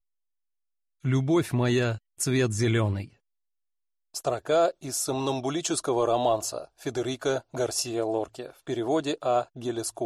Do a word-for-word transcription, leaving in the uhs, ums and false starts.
Любовь моя — цвет зеленый. Строка из сомнамбулического романса Федерико Гарсиа Лорке в переводе А. Гелеску.